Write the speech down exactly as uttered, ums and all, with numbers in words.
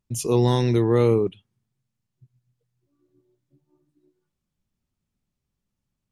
It's along the road.